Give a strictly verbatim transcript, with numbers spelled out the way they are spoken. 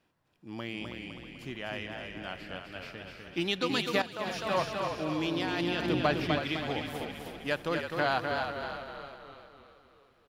мы теряем наши отношения. И не думайте о том, что у меня нет больших грехов. Я только